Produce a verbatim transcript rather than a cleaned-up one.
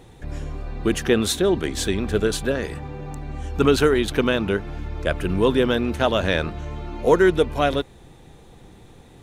which can still be seen to this day. The Missouri's commander, Captain William N. Callahan, ordered the pilot